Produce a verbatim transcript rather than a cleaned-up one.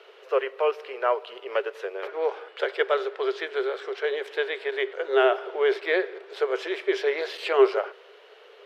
historii polskiej nauki i medycyny. Było takie bardzo pozytywne zaskoczenie wtedy, kiedy na U S G zobaczyliśmy, że jest ciąża.